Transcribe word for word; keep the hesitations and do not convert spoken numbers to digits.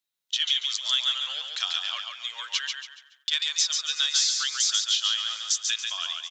Jimmy was lying on an old cot out in the orchard, getting some of the nice spring sunshine on his thin body.